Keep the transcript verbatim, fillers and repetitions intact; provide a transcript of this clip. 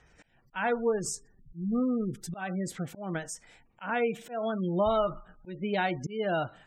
I was moved by his performance. I fell in love with the idea